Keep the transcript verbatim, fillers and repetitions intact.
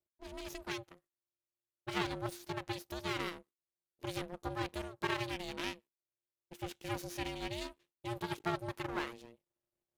dois mil e cinquenta. Mas olha, o meu sistema para isso tudo era, por exemplo, o comboio turno para a velharia, não é? As pessoas que quisessem ser em velharia iam todas para a última carruagem.